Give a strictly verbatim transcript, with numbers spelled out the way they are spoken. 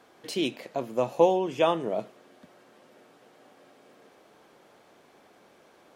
Critique of the whole genre.